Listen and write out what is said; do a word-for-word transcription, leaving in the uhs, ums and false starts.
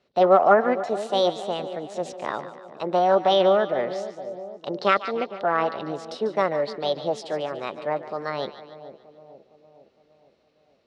They were ordered to save San Francisco, and they obeyed orders, and Captain McBride and his two gunners made history on that dreadful night.